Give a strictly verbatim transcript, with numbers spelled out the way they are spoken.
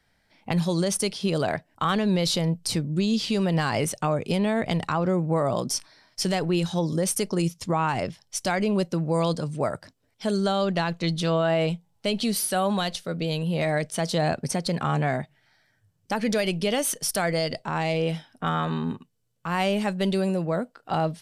and holistic healer on a mission to rehumanize our inner and outer worlds so that we holistically thrive, starting with the world of work. Hello, Doctor Joy. Thank you so much for being here. It's such a it's such an honor. Doctor Joy, to get us started, I um I have been doing the work of